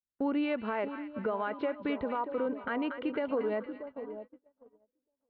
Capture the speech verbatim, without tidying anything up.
पुरये भायर गव्हाचें पीठ वापरून आनीक कितें करूं येता?